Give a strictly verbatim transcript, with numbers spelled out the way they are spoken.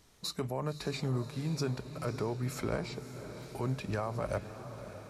Herausgegebene Technologien sind Adobe Flash und Java App.